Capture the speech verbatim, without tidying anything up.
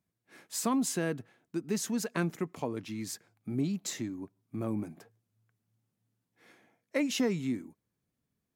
Some said that this was anthropology's Me Too moment. H A U